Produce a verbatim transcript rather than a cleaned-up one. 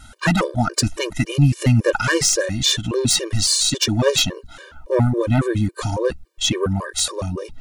I don't want to think that anything that I say should lose him his situation, or whatever you call it, she remarked slowly.